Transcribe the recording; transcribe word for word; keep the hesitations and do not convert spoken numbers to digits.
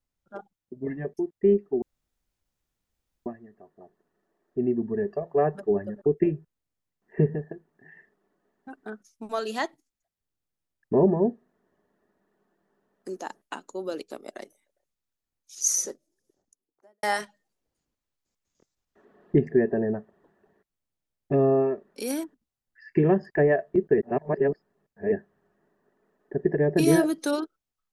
Buburnya putih, kuahnya coklat. Ini buburnya coklat, kuahnya putih. Uh-uh. Mau lihat? Mau, mau. Bentar, aku balik kameranya. Set. Dadah. Ih, kelihatan enak. Uh, yeah. Sekilas kayak itu ya, tapas ya. Ya. Tapi ternyata yeah, dia betul.